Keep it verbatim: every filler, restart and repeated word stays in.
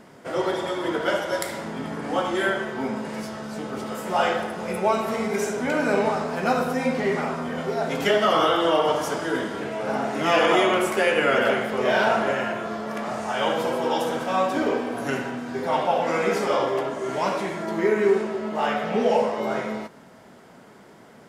Nobody knew me the best then. In one year, boom, superstar. Like, in one thing disappeared and then one, another thing came out. Yeah. Yeah. He came out, I don't know about disappearing. Uh, yeah, yeah, he would stay there, I think, for yeah. yeah. I hope so for Lost and Found too. Become popular in Israel. We want you to hear you like more. Like,